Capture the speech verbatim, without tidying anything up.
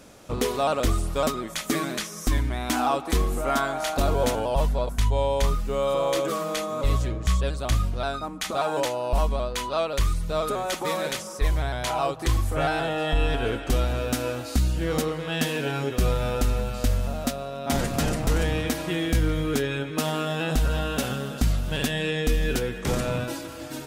A lot of stuff we feeling, see man out in France. Level off a full drug, need you share some plans. Level off a lot of stuff we feeling, see man out in France. Middle class, you're middle class. I can break you in my hands. Middle class,